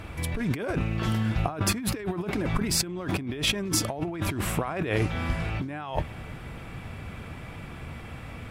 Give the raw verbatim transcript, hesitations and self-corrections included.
It's pretty good. Uh, Tuesday, we're looking at pretty similar conditions all the way through Friday. Now,